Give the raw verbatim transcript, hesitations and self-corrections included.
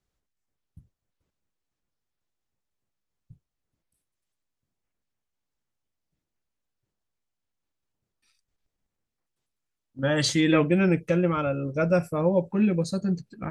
ماشي، لو جينا نتكلم على الغدا فهو بكل بساطة انت بتبقى